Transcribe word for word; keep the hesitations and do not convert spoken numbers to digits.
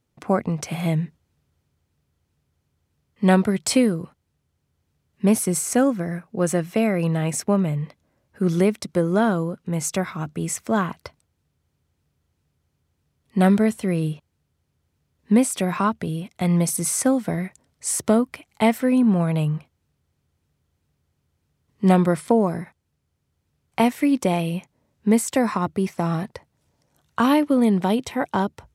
important to him. Number two, Missus Silver was a very nice woman who lived below Mister Hoppy's flat. Number three, Mister Hoppy and Missus Silver spoke every morning. Number four, every day Mister Hoppy thought, I will invite her up